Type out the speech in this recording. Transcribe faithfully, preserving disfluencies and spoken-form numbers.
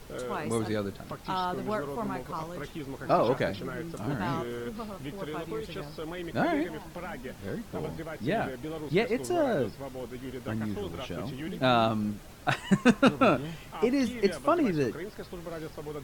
Twice. What was the other time? Uh, the work for my college. Oh, okay. All right. All right. Very cool. Yeah. Yeah, it's a unusual show. Um, it is. It's funny that